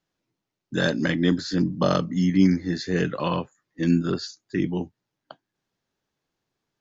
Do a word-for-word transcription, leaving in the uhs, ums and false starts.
That magnificent Bob eating his head off in the stable.